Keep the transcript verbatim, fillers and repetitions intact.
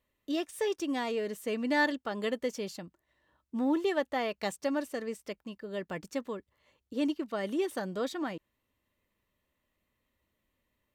Exciting ആയ ഒരു സെമിനാറിൽ പങ്കെടുത്ത ശേഷം മൂല്യവത്തായ കസ്റ്റമർ സർവീസ് ടെക്നിക്കുകൾ പഠിച്ചപ്പോൾ എനിക്ക് വലിയ സന്തോഷമായി.